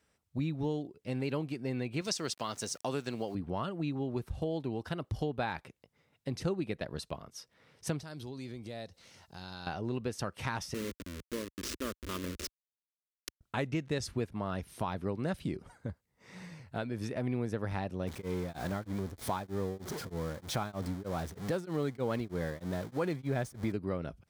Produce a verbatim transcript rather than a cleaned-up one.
we will, and they don't get, then they give us a response that's other than what we want, we will withhold or we'll kind of pull back until we get that response. Sometimes we'll even get uh, a little bit sarcastic comments. I did this with my five-year-old nephew. um, if anyone's ever had like a an argument with a five-year-old or a child, you realize it doesn't really go anywhere and that one of you has to be the grown-up.